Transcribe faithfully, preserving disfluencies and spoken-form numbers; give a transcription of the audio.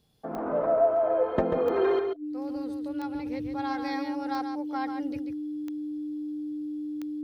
तो दोस्तों मैं अपने खेत पर आ गया हूँ और आपको कार्टून दिख